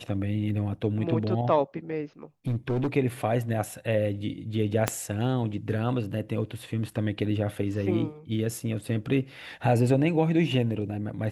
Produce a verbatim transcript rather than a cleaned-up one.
Também ele é um ator muito Muito bom top mesmo. em tudo que ele faz, né? aç- é, de, de, de ação, de dramas, né? Tem outros filmes também que ele já fez aí. Sim. E assim, eu sempre. Às vezes eu nem gosto do gênero, né? Mas